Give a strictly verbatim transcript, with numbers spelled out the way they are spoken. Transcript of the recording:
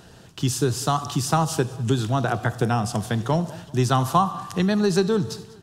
qui, se sent, qui sentent ce besoin d'appartenance, en fin de compte, les enfants et même les adultes.